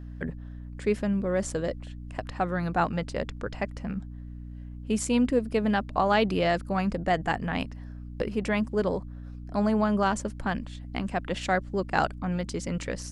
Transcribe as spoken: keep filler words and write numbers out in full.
Trifon Borisovich kept hovering about Mitya to protect him. He seemed to have given up all idea of going to bed that night, but he drank little, only one glass of punch, and kept a sharp lookout on Mitya's interests.